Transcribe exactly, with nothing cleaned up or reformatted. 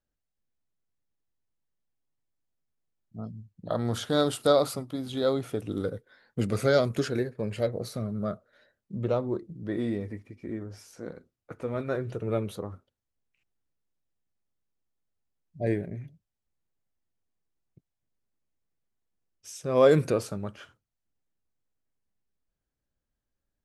مم. المشكلة مش بتاع أصلا بي اس جي قوي في ال... مش بضيع انتوش عليه، فمش عارف أصلا هما بيلعبوا بإيه يعني، تكتيك إيه، بس أتمنى إنتر ميلان بصراحة. أيوه يعني. بس هو إمتى أصلا الماتش؟